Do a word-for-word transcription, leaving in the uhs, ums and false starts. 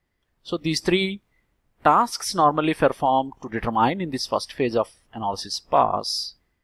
So these three tasks normally performed to determine in this first phase of analysis pass